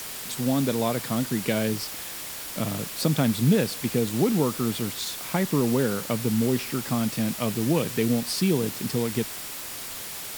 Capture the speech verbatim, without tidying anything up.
It's one that a lot of concrete guys uh, sometimes miss because woodworkers are hyper aware of the moisture content of the wood. They won't seal it until it gets